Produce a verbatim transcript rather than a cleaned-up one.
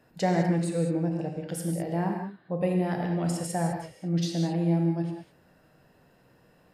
جامعة الملك سعود ممثلة في قسم الإعلام، وبين المؤسسات المجتمعية ممثلة